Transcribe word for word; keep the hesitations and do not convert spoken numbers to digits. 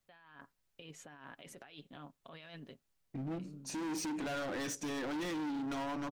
esa, ese país, ¿no? Obviamente. Ujú. Sí, sí, claro. Este, oye, ¿y no, no